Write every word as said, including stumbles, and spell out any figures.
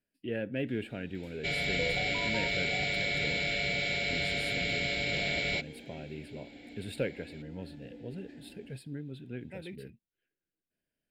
Yeah, maybe we're trying to do one of those things. You may have heard of it. Inspire these lot. It was a Stoke dressing room, wasn't it? Was it a Stoke dressing room? Was it Luton no, dressing Luton. room?